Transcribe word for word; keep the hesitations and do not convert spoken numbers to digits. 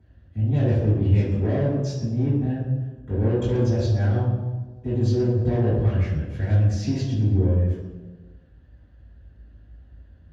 And yet, if we behaved well against the need then, loyal towards us now, they deserve double punishment for having ceased to be yoiv.